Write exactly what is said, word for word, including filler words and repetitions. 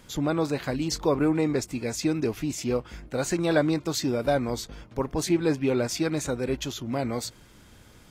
Humanos de Jalisco abrió una investigación de oficio tras señalamientos ciudadanos por posibles violaciones a derechos humanos